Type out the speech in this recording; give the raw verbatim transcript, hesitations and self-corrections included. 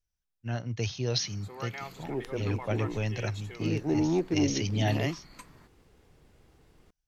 una- un tejido sintético en el cual le pueden transmitir es- eh, señales.